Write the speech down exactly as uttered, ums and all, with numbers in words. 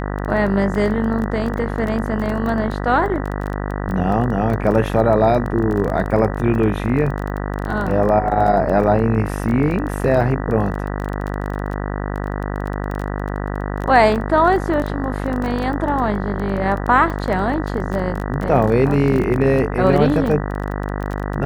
Ué, mas ele não tem interferência nenhuma na história? Não, não, aquela história lá do... Aquela trilogia, ah. ela, ela inicia e encerra e pronto. Ué, então esse último filme aí entra onde? Ele é a parte? É antes? É, então, é, ele, ele, é, ele é, é uma tentativa...